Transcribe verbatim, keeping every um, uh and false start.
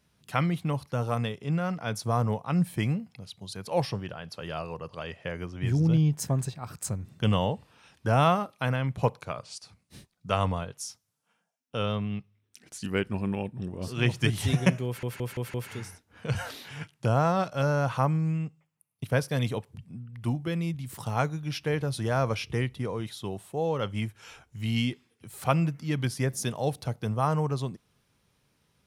Ich kann mich noch daran erinnern, als Wano anfing, das muss jetzt auch schon wieder ein, zwei Jahre oder drei her gewesen sein. Juni zwanzig achtzehn. Genau. Da in einem Podcast, damals. Ähm, als die Welt noch in Ordnung war. Richtig. Da äh, haben, ich weiß gar nicht, ob du, Benny, die Frage gestellt hast, so, ja, was stellt ihr euch so vor oder wie, wie fandet ihr bis jetzt den Auftakt in Wano oder so?